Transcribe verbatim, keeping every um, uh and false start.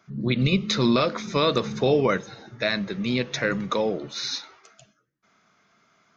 We need to look further forward than the near-term goals.